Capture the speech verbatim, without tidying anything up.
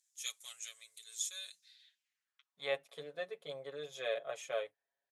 Japonca mı İngilizce? Yetkili dedik İngilizce aşağı